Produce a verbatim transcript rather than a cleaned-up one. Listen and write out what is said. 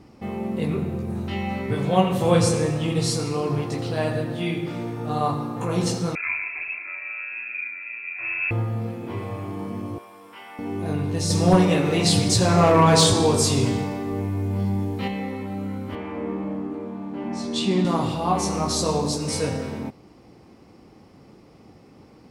In, with one voice and in unison, Lord, we declare that you are greater than. And this morning at least we turn our eyes towards you. To tune our hearts and our souls into